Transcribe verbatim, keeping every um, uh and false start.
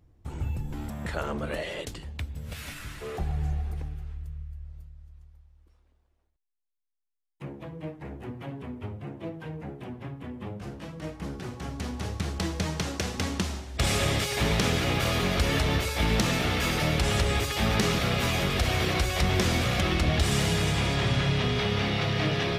Comrade.